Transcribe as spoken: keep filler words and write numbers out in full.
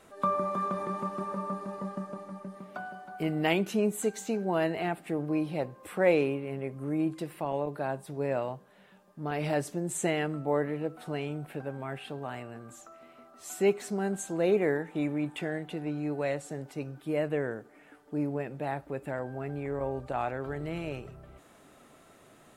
In nineteen sixty-one, after we had prayed and agreed to follow God's will, my husband Sam boarded a plane for the Marshall Islands. Six months later, he returned to the U S and together we went back with our one-year-old daughter, Renee.